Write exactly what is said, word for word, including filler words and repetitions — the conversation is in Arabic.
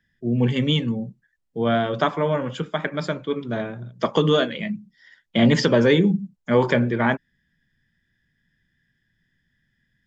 وملهمين و... و- وتعرف لو لما تشوف واحد مثلا تقول ده ده قدوة يعني، يعني نفسي ابقى زيه. هو كان بيبقى